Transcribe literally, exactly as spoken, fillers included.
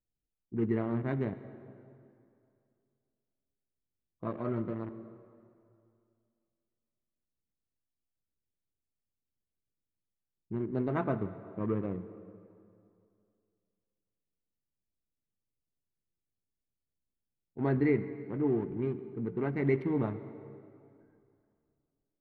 Udah jarang olahraga. Kalau oh, nonton nonton apa tuh? Kalau boleh tahu. Oh Madrid. Waduh, ini kebetulan saya decul bang.